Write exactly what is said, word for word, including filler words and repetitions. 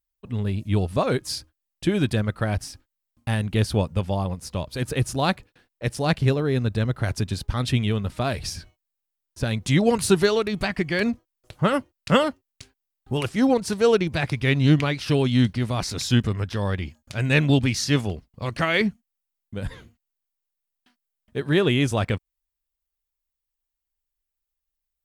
importantly, your votes to the Democrats, and guess what? The violence stops. It's it's like it's like Hillary and the Democrats are just punching you in the face, saying, "Do you want civility back again? Huh? Huh? Well, if you want civility back again, you make sure you give us a supermajority, and then we'll be civil, okay?" It really is like a